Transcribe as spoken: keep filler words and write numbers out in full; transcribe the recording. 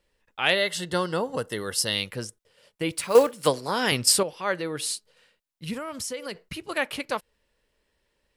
I actually don't know what they were saying because they towed the line so hard. They were, you know what I'm saying? Like, people got kicked off.